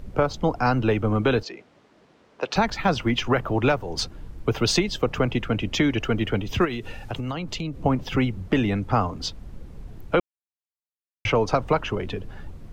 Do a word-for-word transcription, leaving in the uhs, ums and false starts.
personal and labour mobility. The tax has reached record levels, with receipts for twenty twenty-two to twenty twenty-three at nineteen point three billion pounds. Thresholds have fluctuated.